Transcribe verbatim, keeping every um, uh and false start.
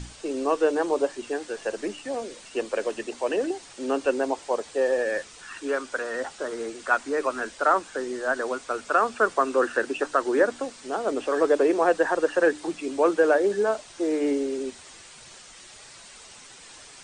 Si no tenemos deficiencia de servicio, siempre coche disponible. No entendemos por qué siempre este hincapié con el transfer y darle vuelta al transfer cuando el servicio está cubierto. Nada, nosotros lo que pedimos es dejar de ser el punching ball de la isla y